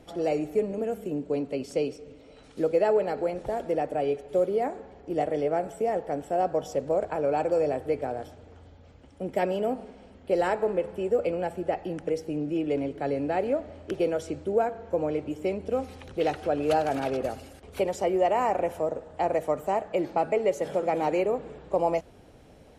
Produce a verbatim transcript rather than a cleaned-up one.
La edición número cincuenta y seis, lo que da buena cuenta de la trayectoria y la relevancia alcanzada por SEPOR a lo largo de las décadas. Un camino que la ha convertido en una cita imprescindible en el calendario y que nos sitúa como el epicentro de la actualidad ganadera, que nos ayudará a, refor- a reforzar el papel del sector ganadero como mejor